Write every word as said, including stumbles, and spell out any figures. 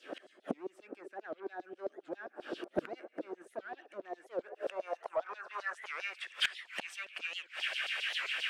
dice que están hablando ya de pensar en hacer, eh, tomar las vías de hecho. Dicen que